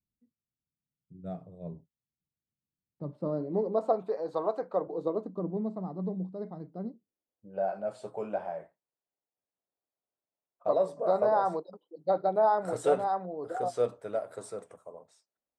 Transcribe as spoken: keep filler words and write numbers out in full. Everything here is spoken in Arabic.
لا غلط. طب ثواني، ممكن مثلا في ذرات الكربون، ذرات الكربون مثلا عددهم مختلف عن التاني؟ لا نفس كل حاجة. طب خلاص بقى ده ناعم خلاص. وده مش- ده ده ناعم وده خسرت ناعم وده. خسرت لا خسرت خلاص.